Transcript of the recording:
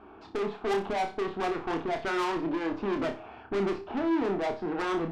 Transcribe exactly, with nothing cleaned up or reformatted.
space forecast, space weather forecast aren't always a guarantee, but when this K index is around a